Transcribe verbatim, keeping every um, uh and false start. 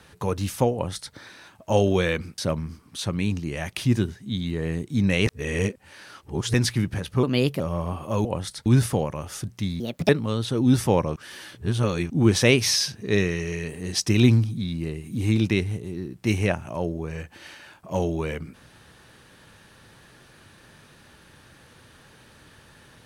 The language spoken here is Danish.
går de forrest, og øh, som, som egentlig er kittet i, øh, i NATO. Øh, den skal vi passe på med ikke og, og udfordre, fordi ja, på den måde så udfordrer det så U S A's øh, stilling i, øh, i hele det, det her, og, øh, og øh,